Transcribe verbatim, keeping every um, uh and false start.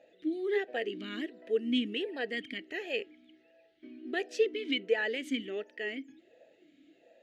पूरा परिवार बुनने में मदद करता है। बच्चे भी विद्यालय से लौटकर